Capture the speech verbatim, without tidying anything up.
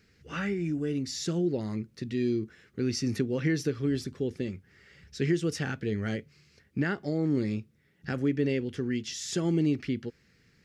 why are you waiting so long to do release season two? Well, here's the here's the cool thing. So here's what's happening, right? Not only have we been able to reach so many people,